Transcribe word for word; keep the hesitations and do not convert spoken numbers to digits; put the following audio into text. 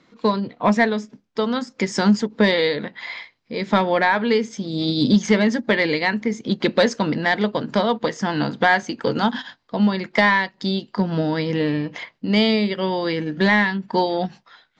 con, o sea, los tonos que son súper eh, favorables y, y se ven súper elegantes y que puedes combinarlo con todo, pues son los básicos, ¿no? Como el caqui, como el negro, el blanco.